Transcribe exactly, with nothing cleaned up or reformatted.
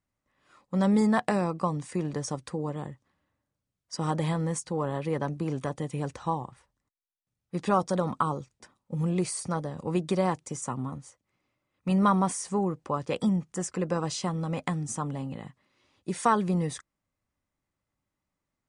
Och när mina ögon fylldes av tårar så hade hennes tårar redan bildat ett helt hav. Vi pratade om allt och hon lyssnade och vi grät tillsammans. Min mamma svor på att jag inte skulle behöva känna mig ensam längre. Ifall vi nu sk-